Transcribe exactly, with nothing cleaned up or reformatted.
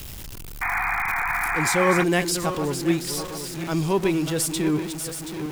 And so over the next couple of weeks, I'm hoping just to